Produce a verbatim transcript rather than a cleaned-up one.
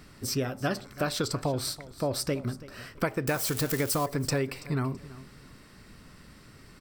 Yeah, that's that's just a false false statement. In fact, the death certificates often take, you know,